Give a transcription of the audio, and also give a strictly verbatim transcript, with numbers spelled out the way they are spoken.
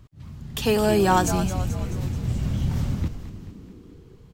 Kayla Yazzie.